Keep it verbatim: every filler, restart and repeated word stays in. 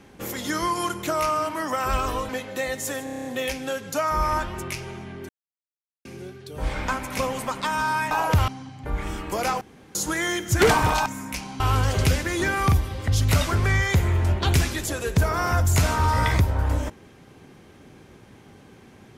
For you to come around me, dancing in the dark. I've closed my eyes, but I sleep tonight. Baby, you should come with me. I'll take you to the dark side.